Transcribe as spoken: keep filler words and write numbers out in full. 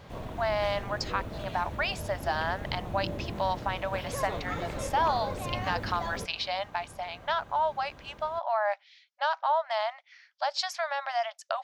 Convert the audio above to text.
When we're talking about racism and white people find a way to center themselves in that conversation by saying not all white people or not all men, let's just remember that it's